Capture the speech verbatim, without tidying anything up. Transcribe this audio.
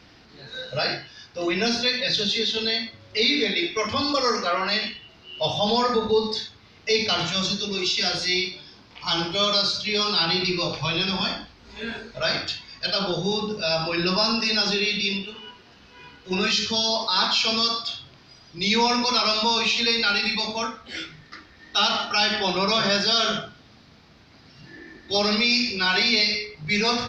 Right? The Winners Lake Association এই বেলি প্ৰথমবাৰৰ কাৰণে অসমৰ বুকুত এই কাৰ্যসূচীটো লৈছে আজি আন্তঃৰাষ্ট্ৰীয় নাৰী দিৱস হয়নে নহয় ৰাইট এটা বহুত মূল্যৱান দিন আজিৰ এই দিনটো ঊনৈছশ আঠ চনত নিউয়ৰ্কত আৰম্ভ হৈছিল এই নাৰী দিৱসৰ তাত প্ৰায় পোন্ধৰ হাজাৰ কৰ্মী নাৰীয়ে বিৰোধ